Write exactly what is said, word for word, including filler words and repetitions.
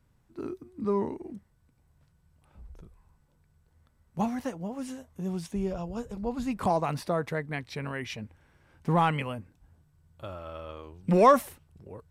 the the. What were they? What was it? It was the uh, what? What was he called on Star Trek Next Generation? The Romulan. Uh, Worf. Worf.